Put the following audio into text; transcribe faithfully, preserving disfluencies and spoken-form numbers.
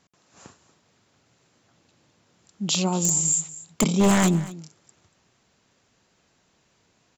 джаз дрянь